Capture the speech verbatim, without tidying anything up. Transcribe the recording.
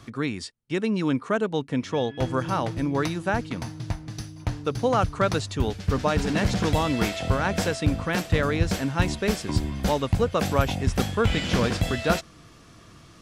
degrees, giving you incredible control over how and where you vacuum. The pull-out crevice tool provides an extra long reach for accessing cramped areas and high spaces, while the flip-up brush is the perfect choice for dust